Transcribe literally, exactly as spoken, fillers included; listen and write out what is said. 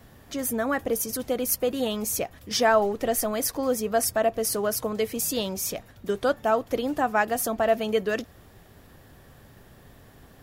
Não é preciso ter experiência, já outras são exclusivas para pessoas com deficiência. Do total, trinta vagas são para vendedor